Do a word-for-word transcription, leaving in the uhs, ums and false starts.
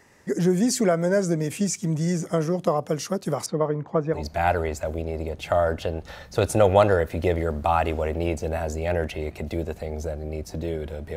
Je vis sous la menace de mes fils qui me disent un jour tu n'auras pas le choix, tu vas recevoir une croisière. These batteries that we need to get charged, and so it's no wonder if you give your body what it needs and it has the energy, it can do the things that it needs to do to be